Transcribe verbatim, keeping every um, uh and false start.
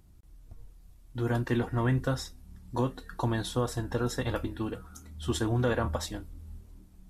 Durante los noventas, Gott comenzó a centrarse en la pintura, su segunda gran pasión.